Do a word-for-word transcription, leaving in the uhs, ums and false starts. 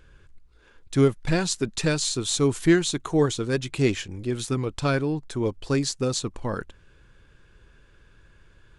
To have passed the tests of so fierce a course of education gives them a title to a place thus apart.